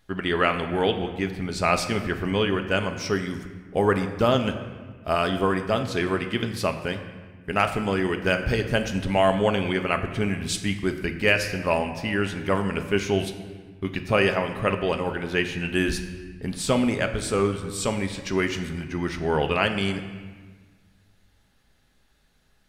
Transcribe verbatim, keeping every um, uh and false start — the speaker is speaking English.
Everybody around the world will give to Misaskim. If you're familiar with them, I'm sure you've already done, uh, you've already done so, you've already given something. If you're not familiar with them, pay attention. Tomorrow morning we have an opportunity to speak with the guests and volunteers and government officials who can tell you how incredible an organization it is in so many episodes and so many situations in the Jewish world. And I mean